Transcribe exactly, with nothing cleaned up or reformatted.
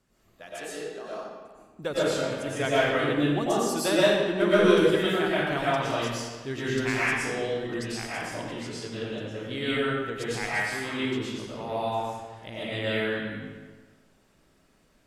That's it. That's, That's right. That's exactly right. And then once, so then, remember the different account types. There's your taxable, there's taxable interest and dividends every year, there's tax-free, which is the off, and then